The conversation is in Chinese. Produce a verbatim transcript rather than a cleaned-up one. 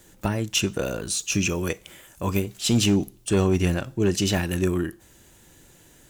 By Chivas 去酒味。OK， 星期五最后一天了，为了接下来的六日。